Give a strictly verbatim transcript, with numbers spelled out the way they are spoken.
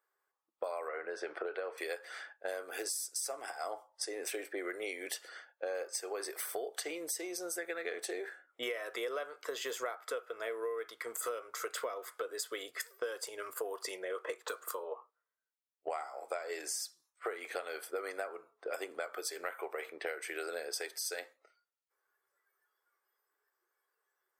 bar owners in Philadelphia, um, has somehow seen it through to be renewed uh, to, what is it, fourteen seasons they're going to go to? Yeah, the eleventh has just wrapped up and they were already confirmed for twelfth, but this week, thirteen and fourteen, they were picked up for. Wow, that is pretty kind of, I mean, that would, I think that puts it in record-breaking territory, doesn't it? It's safe to say.